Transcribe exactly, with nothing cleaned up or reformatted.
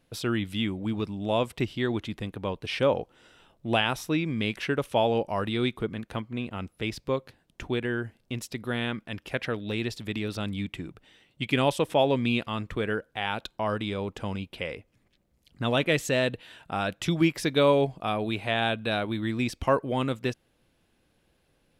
us a review. We would love to hear what you think about the show. Lastly, make sure to follow Rdio Equipment Company on Facebook, Twitter, Instagram, and catch our latest videos on YouTube. You can also follow me on Twitter at R D O Tony K. Now, like I said, uh, two weeks ago, uh, we had uh, we released part one of this